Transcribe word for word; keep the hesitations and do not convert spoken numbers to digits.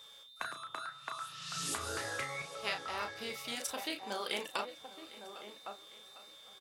Her er P fire Trafik med en op.